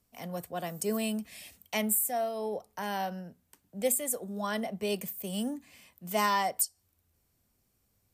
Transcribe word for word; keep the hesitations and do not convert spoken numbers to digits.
and with what I'm doing. And so um, this is one big thing that